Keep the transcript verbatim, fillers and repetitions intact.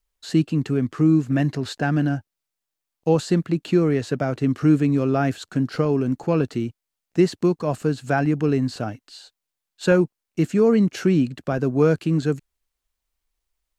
seeking to improve mental stamina, or simply curious about improving your life's control and quality, this book offers valuable insights. So, if you're intrigued by the workings of